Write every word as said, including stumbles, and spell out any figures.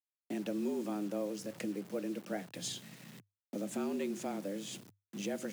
and to move on those that can be put into practice. For the Founding Fathers, Jefferson